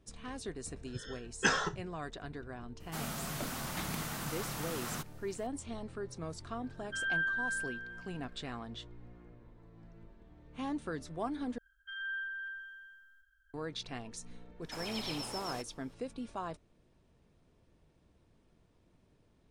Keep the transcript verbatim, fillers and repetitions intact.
hazardous of these wastes in large underground tanks. This waste presents Hanford's most complex and costly cleanup challenge. Hanford's one hundred storage tanks, which range in size from fifty-five